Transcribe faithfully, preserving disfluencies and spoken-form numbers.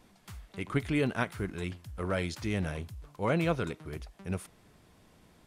It quickly and accurately arrays D N A or any other liquid in a